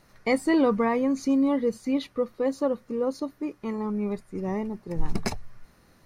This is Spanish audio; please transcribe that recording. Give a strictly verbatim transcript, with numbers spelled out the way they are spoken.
Es el O'Brien Senior Research Professor of Philosophy en la Universidad de Notre Dame.